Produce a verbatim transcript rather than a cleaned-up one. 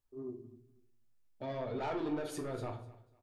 مم. اه، العامل النفسي بقى، صح.